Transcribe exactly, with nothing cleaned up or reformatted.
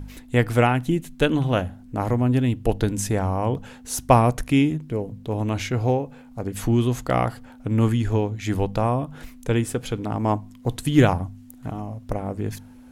jak vrátit tenhle nahromaděný potenciál zpátky do toho našeho, a v úzovkách, nového života, který se před náma otvírá právě v